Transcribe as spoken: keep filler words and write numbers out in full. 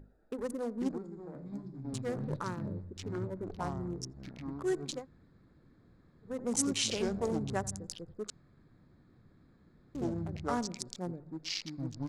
It was an obedient, careful eyes that commanded values, good just witness the shameful injustice with which and honest women.